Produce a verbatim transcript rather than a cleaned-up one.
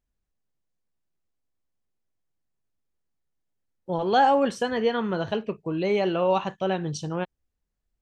والله اول سنه دي انا لما دخلت الكليه اللي هو واحد طالع من ثانويه